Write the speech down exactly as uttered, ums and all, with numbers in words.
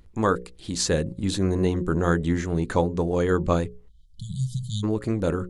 "Mark," he said, using the name Bernard usually called the lawyer by, "I'm looking better."